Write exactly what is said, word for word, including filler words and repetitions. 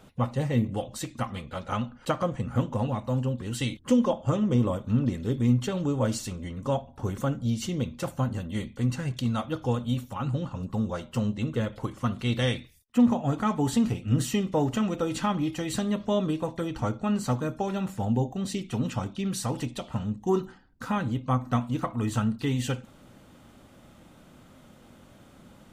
或者係黃色革命等等。習近平喺講話當中表示，中國喺未來五年裏邊將會為成員國培訓二千名執法人員，並且係建立一個以反恐行動為重點嘅培訓基地。中國外交部星期五宣布，將會對參與最新一波美國對台軍售嘅波音防務公司總裁兼首席執行官卡爾伯特以及雷神技術